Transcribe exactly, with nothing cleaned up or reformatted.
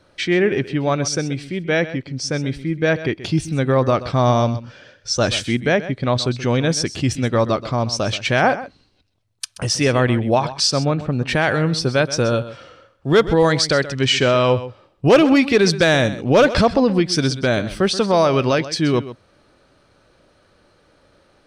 If you want to send me feedback, you can send me feedback at keithandthegirl.com slash feedback. You can also join us at keithandthegirl.com slash chat. I see I've already walked someone from the chat room, so that's a rip-roaring start to the show. What a week it has been. What a couple of weeks it has been. First of all, I would like to